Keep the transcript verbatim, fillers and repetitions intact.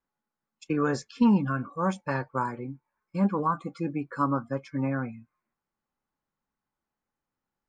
She was keen on horseback riding and wanted to become a veterinarian.